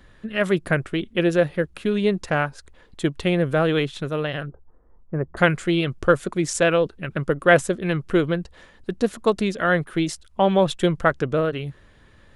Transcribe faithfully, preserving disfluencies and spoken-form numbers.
In every country, it is a Herculean task to obtain a valuation of the land. In a country imperfectly settled and progressive in improvement, the difficulties are increased almost to impracticability.